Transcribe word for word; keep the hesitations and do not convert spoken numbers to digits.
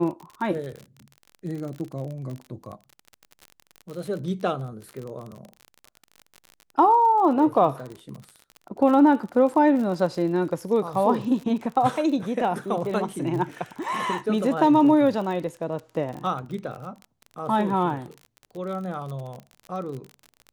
はい。えー映画とか音楽とか。私はギターなんですけど、あの、ああ、なんか、弾いたりします。このなんかプロファイルの写真、なんかすごいあ、可愛そういい、可愛いギター弾いてますね。なんか、これちょっと水前に玉撮模った様じゃないですか、だって。あ、ギターあ、はいそうです、そうではす。これはね、あの、ある